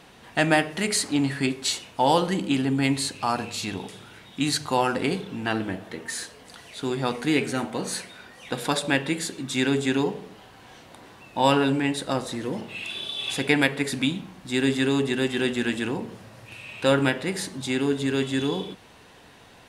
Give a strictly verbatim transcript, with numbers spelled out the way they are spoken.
A matrix in which all the elements are zero is called a null matrix. So we have three examples. The first matrix zero zero, all elements are zero. Second matrix B zero zero zero zero zero zero. Third matrix zero zero zero